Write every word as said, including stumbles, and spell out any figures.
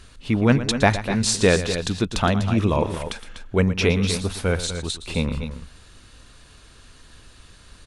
He went back instead to the time he loved, when James the First was king.